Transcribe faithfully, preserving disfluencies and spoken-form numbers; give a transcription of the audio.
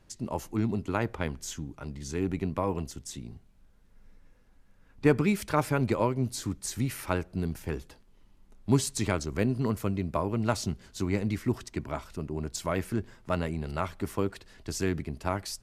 auf Ulm und Leipheim zu, an dieselbigen Bauren zu ziehen. Der Brief traf Herrn Georgen zu Zwiefalten im Feld, musste sich also wenden und von den Bauren lassen, so er in die Flucht gebracht, und ohne Zweifel, wann er ihnen nachgefolgt, desselbigen Tags